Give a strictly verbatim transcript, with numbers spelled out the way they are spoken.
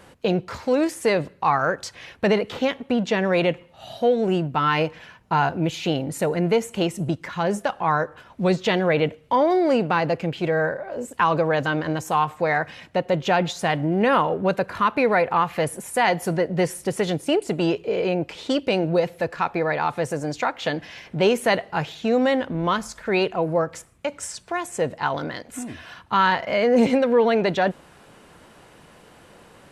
inclusive art, but that it can't be generated wholly by uh, machine. So in this case, because the art was generated only by the computer's algorithm and the software, that the judge said no. What the Copyright Office said, so that this decision seems to be in keeping with the Copyright Office's instruction, they said a human must create a work's expressive elements. Hmm. Uh, in, in the ruling, the judge